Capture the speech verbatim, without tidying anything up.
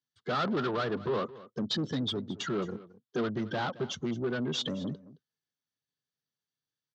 If God were to write a book, then two things would be true of it. There would be that which we would understand,